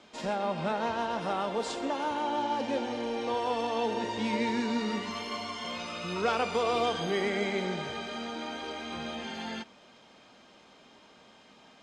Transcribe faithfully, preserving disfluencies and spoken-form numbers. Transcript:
How high I was flying low with you right above me.